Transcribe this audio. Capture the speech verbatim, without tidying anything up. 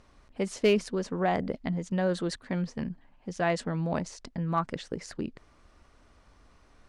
His face was red, and his nose was crimson. His eyes were moist and mawkishly sweet.